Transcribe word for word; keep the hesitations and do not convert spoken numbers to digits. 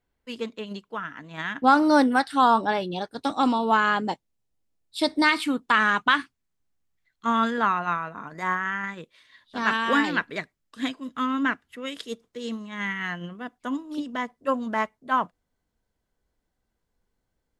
คุยกันเองดีกว่าอันเนี้ยว่าเงินว่าทองอะไรอย่างเงี้ยเราก็ต้องเอามาวางแบบเชิดหน้าชูตาปะอ๋อหรอหรอหรอได้แต่ใช่แบบอ้วนแบบอยากให้คุณอ้อมแบบช่วยคิดธีมงานแบบต้องมีคิดแบ็คดงแบ็คดรอป